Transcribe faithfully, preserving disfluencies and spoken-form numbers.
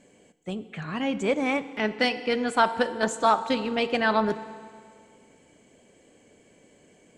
Thank God I didn't. And thank goodness I put a stop to you making out on the